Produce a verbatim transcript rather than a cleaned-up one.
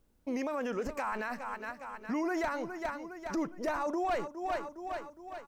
นี้ไม่วันหยุดราชการนะรู้หรือยังหยุดยาวด้วย